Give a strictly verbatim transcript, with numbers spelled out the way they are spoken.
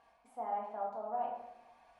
He said I felt all right.